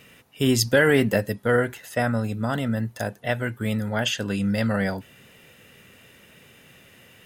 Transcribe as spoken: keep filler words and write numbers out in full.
He is buried at the Burke family monument at Evergreen Washelli Memorial.